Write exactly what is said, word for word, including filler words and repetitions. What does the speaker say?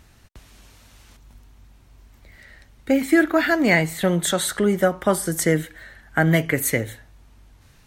Beth yw'r gwahaniaeth rhwng trosglwyddo positif a negatif?